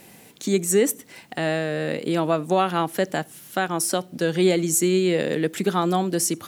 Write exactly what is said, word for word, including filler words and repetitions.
qui existent euh, et on va voir en fait à faire en sorte de réaliser euh, le plus grand nombre de ces